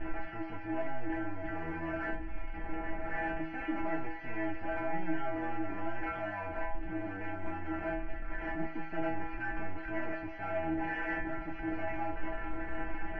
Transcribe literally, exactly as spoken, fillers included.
This is something that's happening throughout society, not just with our health.